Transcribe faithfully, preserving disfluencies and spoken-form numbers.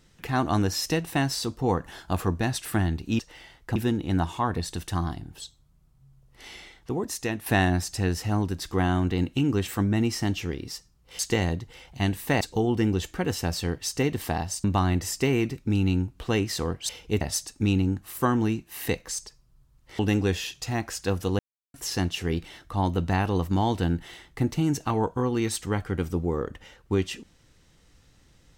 Count on the steadfast support of her best friend, even in the hardest of times. The word steadfast has held its ground in English for many centuries. Stead and fast, Old English predecessor, steadfast, combined stayed meaning place or fast meaning firmly fixed. Old English text of the late ninth century, called the Battle of Maldon, contains our earliest record of the word, which